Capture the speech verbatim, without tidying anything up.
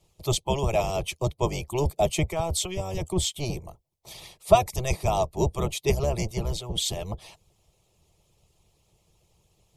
To spoluhráč, odpoví kluk a čeká, co já jako s tím. Fakt nechápu, proč tyhle lidi lezou sem